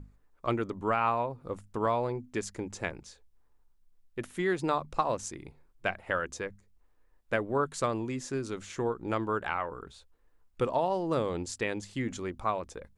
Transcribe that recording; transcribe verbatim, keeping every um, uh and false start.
under the brow of thralling discontent. It fears not policy, that heretic, that works on leases of short-numbered hours, but all alone stands hugely politic.